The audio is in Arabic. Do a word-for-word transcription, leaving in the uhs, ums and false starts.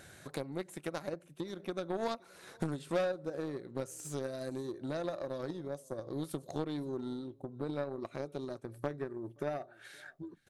كان ميكس كده حاجات كتير كده جوه مش فاهم ده ايه، بس يعني لا لا رهيب. بس يوسف خوري والقنبله والحاجات اللي هتنفجر وبتاع.